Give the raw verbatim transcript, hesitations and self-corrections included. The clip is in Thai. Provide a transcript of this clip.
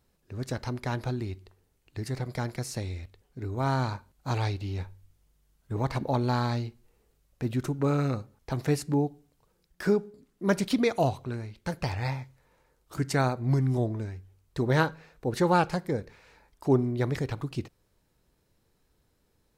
หรือว่าจะทำการผลิตหรือจะทำการเกษตรหรือว่าอะไรดีหรือว่าทำออนไลน์เป็นยูทูบเบอร์ทำ Facebook คือมันจะคิดไม่ออกเลยตั้งแต่แรกคือจะมึนงงเลยถูกไหมฮะผมเชื่อว่าถ้าเกิดคุณยังไม่เคยทำธุรกิจ